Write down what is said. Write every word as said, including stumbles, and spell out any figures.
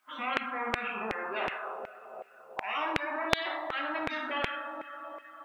खान पड़ना शुरू हो गया। आम लोगों ने अनुमति कर